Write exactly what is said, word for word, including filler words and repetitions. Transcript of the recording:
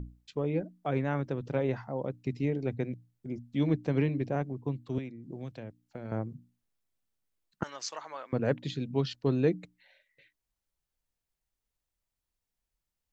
شوية. أي نعم أنت بتريح أوقات كتير، لكن يوم التمرين بتاعك بيكون طويل ومتعب. فأنا الصراحة ما ما لعبتش البوش بول ليج.